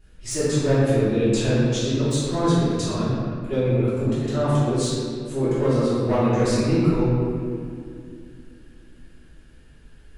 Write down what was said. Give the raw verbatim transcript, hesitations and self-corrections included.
He said to Benfield in a tone which did not surprise me at the time, but only when I thought of it afterwards, for it was as of one addressing Nicol.